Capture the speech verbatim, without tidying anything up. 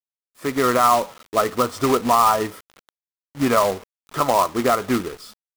figure it out, like, let's do it live, you know, come on, we got to do this.